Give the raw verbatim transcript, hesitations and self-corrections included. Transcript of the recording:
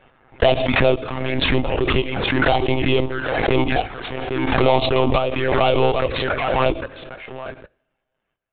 That's because I'm into cocaine, tracking the emergency, and also by the arrival of your